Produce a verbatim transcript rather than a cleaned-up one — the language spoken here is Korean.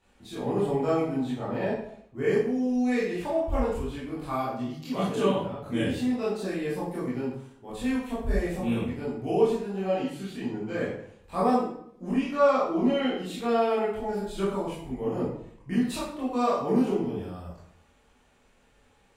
이제 어느 정당이든지 간에 외부에 이제 협업하는 조직은 다 이제 있기 마련입니다. 그게 네. 시민단체의 성격이든 뭐 체육협회의 성격이든 음. 무엇이든지 간에 있을 수 있는데 다만 우리가 오늘 이 시간을 통해서 지적하고 싶은 거는 밀착도가 어느 정도냐.